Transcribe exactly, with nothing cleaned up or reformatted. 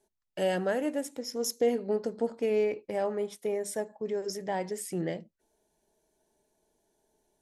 É, a maioria das pessoas pergunta porque realmente tem essa curiosidade assim, né?